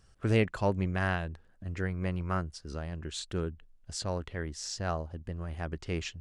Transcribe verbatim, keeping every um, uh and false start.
For they had called me mad, and during many months, as I understood, a solitary cell had been my habitation.